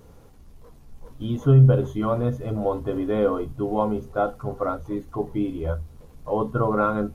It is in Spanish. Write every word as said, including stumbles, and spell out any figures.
Hizo inversiones en Montevideo y tuvo amistad con Francisco Piria, otro gran